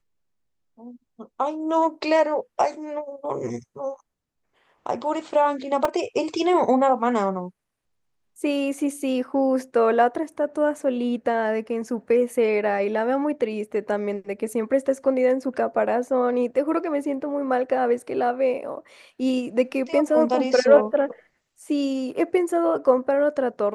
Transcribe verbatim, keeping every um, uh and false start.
Ay, no, claro. Ay, no, no, no, no. Ay, pobre Franklin. Aparte, él tiene una hermana, ¿o no? Sí, sí, sí, justo. La otra está toda solita, de que en su pecera, y la veo muy triste también, de que siempre está escondida en su caparazón, y te juro que me siento muy mal cada vez que la veo, y de que he Te iba a pensado preguntar comprar eso. otra, sí, he pensado comprar otra